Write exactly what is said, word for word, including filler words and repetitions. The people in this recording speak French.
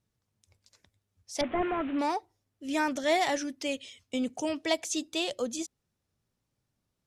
Cet amendement viendrait ajouter une complexité au dispositif.